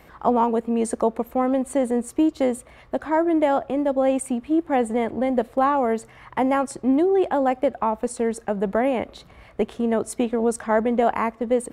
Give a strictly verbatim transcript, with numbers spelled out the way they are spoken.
Along with musical performances and speeches, the Carbondale N double A C P President Linda Flowers announced newly elected officers of the branch. The keynote speaker was Carbondale activist